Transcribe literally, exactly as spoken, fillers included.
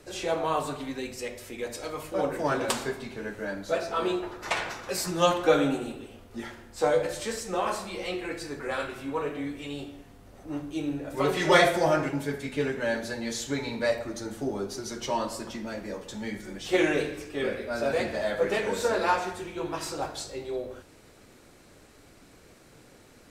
The sheer miles will give you the exact figure. It's over four hundred, four hundred fifty kilograms. But I mean, it's not going anywhere. Yeah. So it's just nice if you anchor it to the ground if you want to do any in a well, if you weigh four hundred fifty kilograms and you're swinging backwards and forwards, there's a chance that you may be able to move the machine. Correct, correct. But, so that, but that also allows you to do your muscle ups and your